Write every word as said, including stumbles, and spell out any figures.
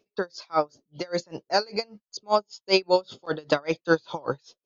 director's house there is an elegant small stables for the director's horse.